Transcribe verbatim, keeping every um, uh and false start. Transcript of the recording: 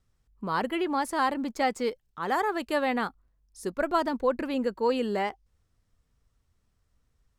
மார்கழி மாசம் ஆரம்பிச்சாச்சு, அலாரம் வைக்க வேணாம், சுப்ரபாதம் போட்ருவீங்க கோயில்ல.